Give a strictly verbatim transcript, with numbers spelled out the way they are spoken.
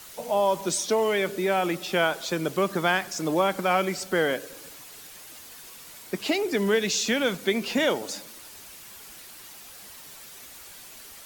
of the story of the early church in the book of Acts and the work of the Holy Spirit, the kingdom really should have been killed.